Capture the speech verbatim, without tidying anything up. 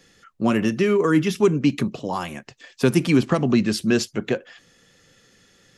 wanted to do, or he just wouldn't be compliant. So I think he was probably dismissed because